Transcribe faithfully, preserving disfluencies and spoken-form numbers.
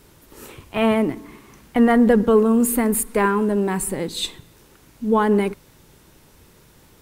And, and then the balloon sends down the message, one negative.